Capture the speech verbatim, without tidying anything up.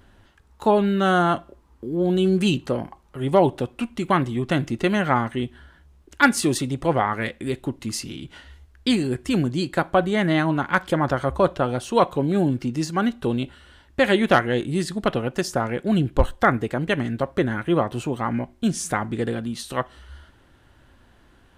con un invito rivolto a tutti quanti gli utenti temerari ansiosi di provare le Q T C I. Il team di K D E Neon ha chiamato a raccolta la sua community di smanettoni per aiutare gli sviluppatori a testare un importante cambiamento appena arrivato sul ramo instabile della distro.